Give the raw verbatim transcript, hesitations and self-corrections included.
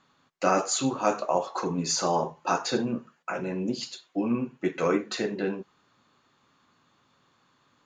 Dazu hat auch Kommissar Patten einen nicht unbedeutenden